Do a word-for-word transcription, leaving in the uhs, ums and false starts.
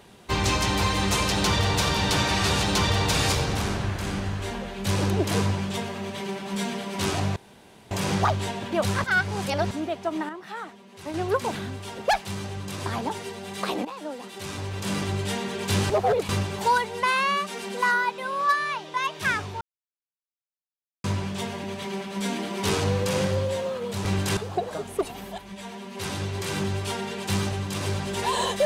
เดี๋ยวค่ะแกเราทิ้งเด็กจมน้ำค่ะไปเร็วลูกตายแล้วตายแน่เลยอ่ะคุณแม่รอด้วยไปค่ะคุณ